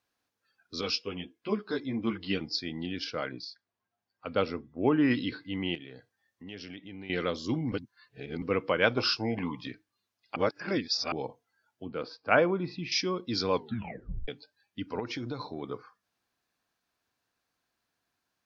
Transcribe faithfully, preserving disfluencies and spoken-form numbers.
за что не только индульгенции не лишались, а даже более их имели, нежели иные разумные и добропорядочные люди. А в ответ всего удостаивались еще и золотых монет и прочих доходов.